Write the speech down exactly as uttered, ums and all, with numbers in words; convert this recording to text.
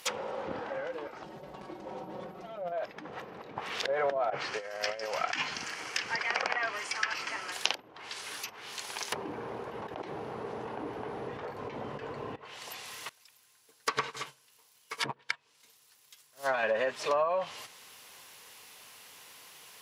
There it is. All right. Way to watch, dear. Way to watch. I gotta get over so much coming. All right, ahead slow.